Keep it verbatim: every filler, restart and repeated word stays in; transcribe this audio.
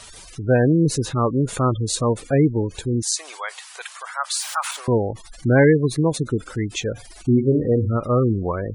Then Missus Houghton found herself able to insinuate that perhaps, after all, Mary was not a good creature, even in her own way.